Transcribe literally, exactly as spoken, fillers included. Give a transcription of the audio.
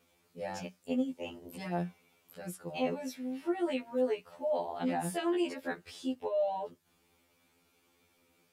yeah. to anything. Yeah. It was cool. It was really, really cool. I yeah. mean, so many different people